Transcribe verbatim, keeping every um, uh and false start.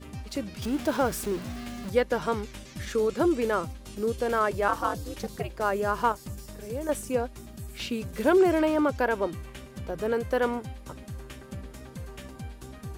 किञ्चित् भीतः अस्मि यत् अहं शोधं विना नूतनायाः द्विचक्रिकायाः क्रयणस्य शीघ्रं निर्णयम् अकरवम्। तदनन्तरं